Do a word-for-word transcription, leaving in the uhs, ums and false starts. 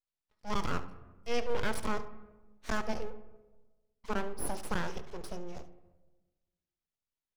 let up, even as her habit from society continued.